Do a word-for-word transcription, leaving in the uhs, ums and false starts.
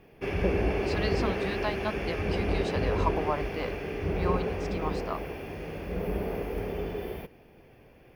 それでその渋滞になって救急車で運ばれて病院に着きました。